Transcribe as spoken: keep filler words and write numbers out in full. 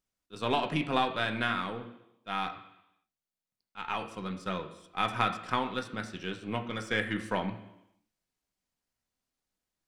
there's a lot of people out there now that are out for themselves. I've had countless messages, I'm not going to say who from,